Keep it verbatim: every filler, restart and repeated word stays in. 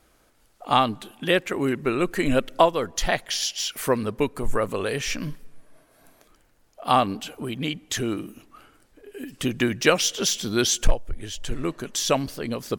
And later we'll be looking at other texts from the book of Revelation. And we need to, to do justice to this topic, is to look at something of the